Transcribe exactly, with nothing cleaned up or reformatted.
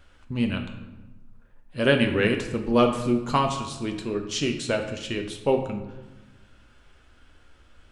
Mina. At any rate, the blood flew consciously to her cheeks after she had spoken.